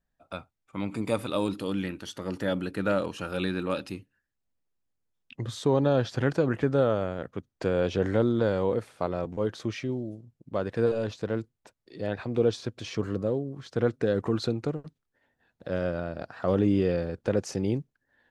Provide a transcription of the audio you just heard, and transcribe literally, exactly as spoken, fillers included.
لأ. فممكن كده في الاول تقول لي انت اشتغلت ايه قبل كده او شغال ايه دلوقتي؟ بص، هو انا اشتغلت قبل كده. كنت شغال واقف على بايت سوشي، وبعد كده اشتغلت. يعني الحمد لله سبت الشغل ده واشتغلت كول سنتر آه، حوالي ثلاث سنين.